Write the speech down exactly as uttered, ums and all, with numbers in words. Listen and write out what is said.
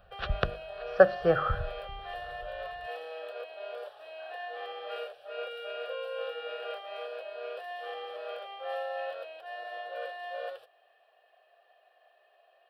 со всех.